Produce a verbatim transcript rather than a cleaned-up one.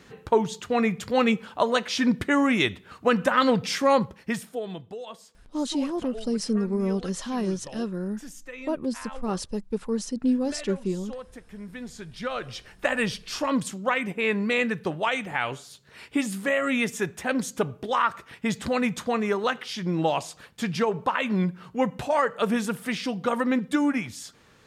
post twenty twenty election period when Donald Trump, his former boss... While she held her place in the world as high as ever, what was the prospect before Sidney Westerfield? Meadows sought to convince a judge that as Trump's right-hand man at the White House, his various attempts to block his twenty twenty election loss to Joe Biden were part of his official government duties.